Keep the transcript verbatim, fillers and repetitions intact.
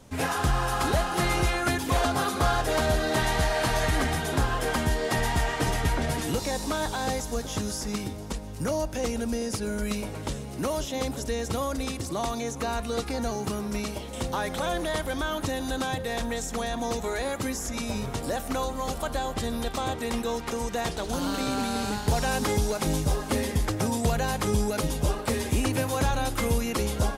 Let me hear it from my motherland. Look at my eyes, what you see. No pain or misery, no shame, cause there's no need, as long as God looking over me. I climbed every mountain and I damn near swam over every sea. Left no room for doubting, if I didn't go through that, I wouldn't be me. What I do, I be okay. Do what I do, I be okay. Even without a crew, you be okay.